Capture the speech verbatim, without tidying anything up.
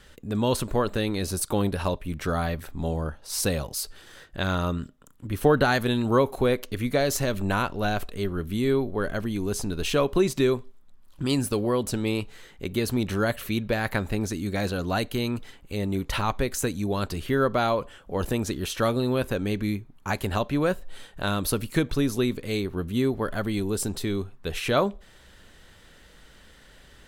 The most important thing is it's going to help you drive more sales. Um, before diving in real quick, if you guys have not left a review wherever you listen to the show, please do. It means the world to me. It gives me direct feedback on things that you guys are liking and new topics that you want to hear about or things that you're struggling with that maybe I can help you with. Um, so if you could please leave a review wherever you listen to the show.